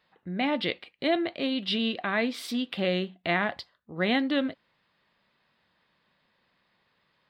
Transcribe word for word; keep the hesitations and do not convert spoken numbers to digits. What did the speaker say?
Magick, M A G I C K, at random